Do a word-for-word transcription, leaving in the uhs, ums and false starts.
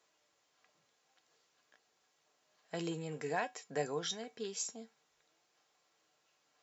ленинград дорожная песня